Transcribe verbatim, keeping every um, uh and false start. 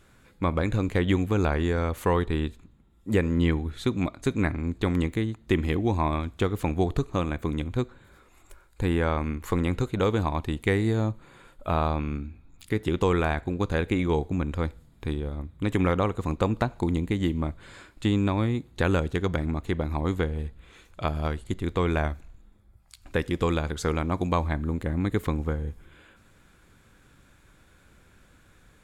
Mà bản thân Carl Jung với lại uh, Freud thì dành nhiều sức sức nặng trong những cái tìm hiểu của họ cho cái phần vô thức hơn là phần nhận thức. Thì uh, phần nhận thức thì đối với họ thì cái uh, uh, cái chữ tôi là cũng có thể là cái ego của mình thôi. Thì uh, nói chung là đó là cái phần tóm tắt của những cái gì mà Trí nói trả lời cho các bạn mà khi bạn hỏi về uh, cái chữ tôi là. Tại chữ tôi là thực sự là nó cũng bao hàm luôn cả mấy cái phần về